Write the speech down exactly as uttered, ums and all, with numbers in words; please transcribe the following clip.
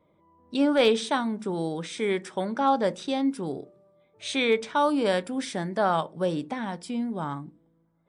因为上主是崇高的天主，是超越诸神的伟大君王，